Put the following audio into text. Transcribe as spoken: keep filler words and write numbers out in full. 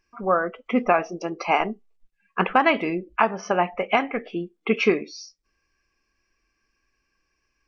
Word two thousand ten, and when I do, I will select the Enter key to choose.